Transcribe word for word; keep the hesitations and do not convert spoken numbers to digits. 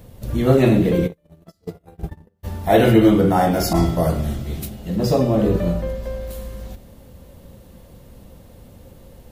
இவங்க எனக்கு கிடைக்கும். I don't remember நான் என்ன சாங் பாடினேன். என்ன சாங் பாடியிருக்கேன்?